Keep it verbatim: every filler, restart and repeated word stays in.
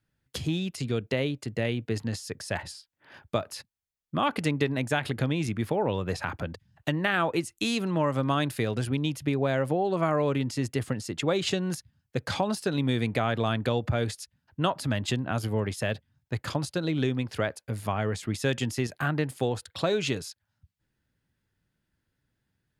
key to your day-to-day business success. But marketing didn't exactly come easy before all of this happened. And now it's even more of a minefield as we need to be aware of all of our audience's different situations, the constantly moving guideline goalposts, not to mention, as we've already said, the constantly looming threat of virus resurgences and enforced closures.